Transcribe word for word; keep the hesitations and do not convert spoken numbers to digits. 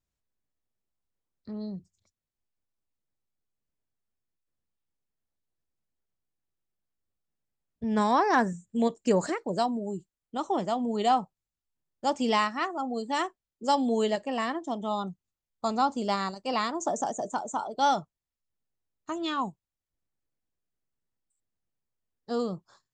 Ừ. Nó là một kiểu khác của rau mùi, nó không phải rau mùi đâu. Rau thì là khác, rau mùi khác. Rau mùi là cái lá nó tròn tròn, còn rau thì là là cái lá nó sợi sợi sợi sợi sợi cơ, khác nhau. Ừ,